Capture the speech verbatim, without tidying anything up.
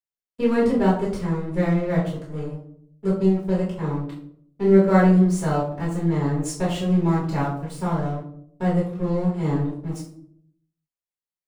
He went about the town very wretchedly, looking for the Count, and regarding himself as a man specially marked out for sorrow by the cruel hand of Miss